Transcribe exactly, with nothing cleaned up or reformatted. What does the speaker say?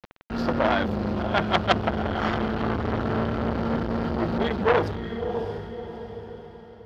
survive. We both